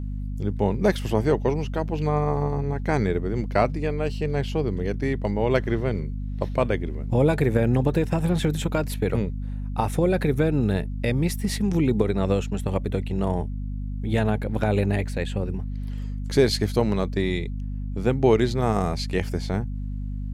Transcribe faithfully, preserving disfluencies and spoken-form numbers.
Λοιπόν, εντάξει, προσπαθεί ο κόσμος κάπως να, να κάνει, ρε παιδί μου, κάτι για να έχει ένα εισόδημα. Γιατί είπαμε, όλα ακριβένουν. Τα πάντα ακριβένουν. Όλα ακριβένουν, οπότε θα ήθελα να σε ρωτήσω κάτι, Σπύρο. Mm. Αφού όλα ακριβένουν, εμείς τι συμβουλή μπορεί να δώσουμε στο αγαπητό κοινό για να βγάλει ένα έξτρα εισόδημα? Ξέρεις, σκεφτόμουν ότι δεν μπορείς να σκέφτεσαι